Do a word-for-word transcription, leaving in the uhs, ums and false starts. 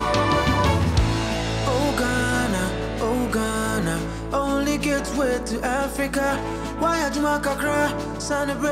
Oh Ghana, oh Ghana, only gets way to Africa. Why are you Accra?